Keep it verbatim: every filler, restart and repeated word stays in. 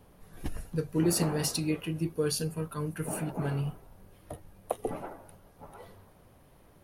The police investigated the person for counterfeit money.